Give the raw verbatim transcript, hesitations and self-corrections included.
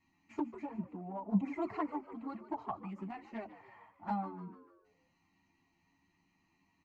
数不是很多。我不是说看书不多就不好的意思，但是，嗯。